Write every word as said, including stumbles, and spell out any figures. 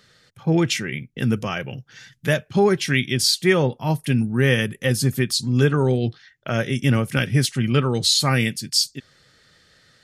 poetry in the Bible, that poetry is still often read as if it's literal, uh, you know, if not history, literal science. It's